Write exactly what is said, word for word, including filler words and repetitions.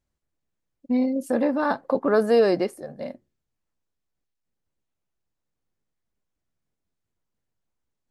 えーそれは心強いですよね。